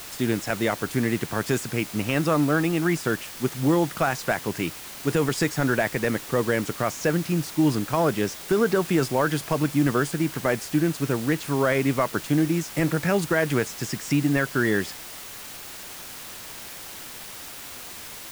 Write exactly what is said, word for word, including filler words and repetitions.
Students have the opportunity to participate in hands-on learning and research with world-class faculty. With over six hundred academic programs across seventeen schools and colleges, Philadelphia's largest public university provides students with a rich variety of opportunities and propels graduates to succeed in their careers.